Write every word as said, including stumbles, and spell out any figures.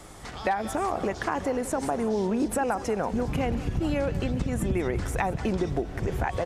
Dancehall. The Kartel is somebody who reads a lot, you know. You can hear in his lyrics and in the book the fact that